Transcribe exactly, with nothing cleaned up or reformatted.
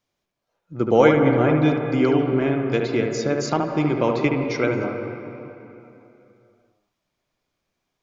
The boy reminded the old man that he had said something about hitting Traveller.